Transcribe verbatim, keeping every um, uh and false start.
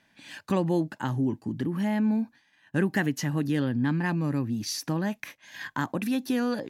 Klobouk a hůlku druhému, rukavice hodil na mramorový stolek a odvětil,